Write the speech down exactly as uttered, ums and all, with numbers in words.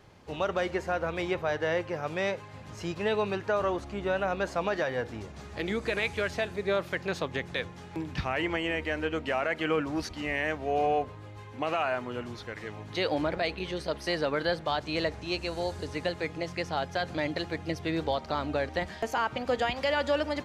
उमर भाई के साथ हमें ये फ़ायदा है कि हमें सीखने को मिलता है और उसकी जो है ना हमें समझ आ जाती है। And you connect yourself with your fitness objective. ढाई महीने के अंदर जो ग्यारह किलो लूज़ किए हैं वो मज़ा आया मुझे लूज़ करके। वो मुझे उमर भाई की जो सबसे ज़बरदस्त बात ये लगती है कि वो फिज़िकल फिटनेस के साथ साथ मेंटल फिटनेस पे भी बहुत काम करते हैं। बस आप इनको ज्वाइन करें। और जो लोग मुझे